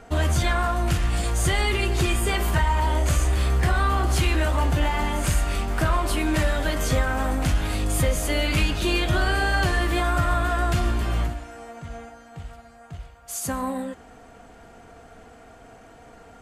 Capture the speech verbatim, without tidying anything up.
Retiens celui qui s'efface quand tu me remplaces, quand tu me retiens, c'est celui qui revient sans